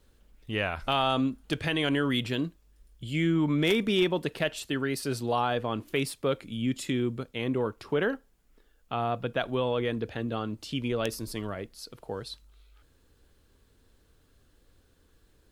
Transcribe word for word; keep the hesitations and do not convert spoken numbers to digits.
Yeah. Um, depending on your region. You may be able to catch the races live on Facebook, YouTube, and or Twitter. Uh, but that will, again, depend on T V licensing rights, of course.